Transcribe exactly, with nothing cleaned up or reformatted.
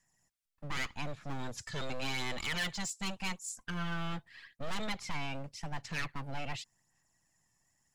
that influence coming in. And I just think it's uh, limiting to the type of leadership